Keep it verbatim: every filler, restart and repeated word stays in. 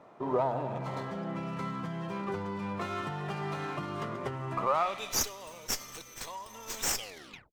right. Crowded stores, the corner